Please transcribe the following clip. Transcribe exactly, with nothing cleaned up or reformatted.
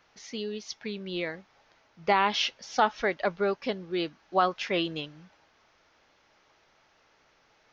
Series premiere, Dash suffered a broken rib while training.